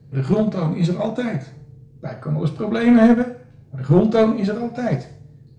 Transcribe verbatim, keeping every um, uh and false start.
De grondtoon is er altijd. Wij kunnen wel eens problemen hebben, maar de grondtoon is er altijd.